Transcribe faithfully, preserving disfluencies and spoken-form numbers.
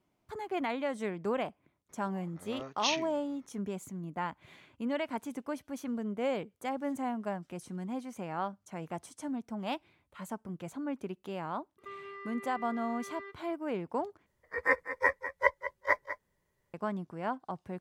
편하게 날려줄 노래 정은지 Always 준비했습니다. 이 노래 같이 듣고 싶으신 분들 짧은 사연과 함께 주문해주세요. 저희가 추첨을 통해 다섯 분께 선물 드릴게요. 문자번호 샵 팔구일공 백 원이고요. 어플